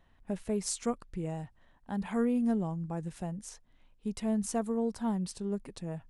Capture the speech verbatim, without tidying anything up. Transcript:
Her face struck Pierre, and hurrying along by the fence, he turned several times to look at her.